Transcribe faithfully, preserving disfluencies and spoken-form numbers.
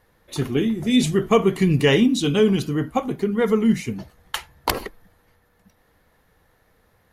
Collectively, these Republican gains are known as the Republican Revolution.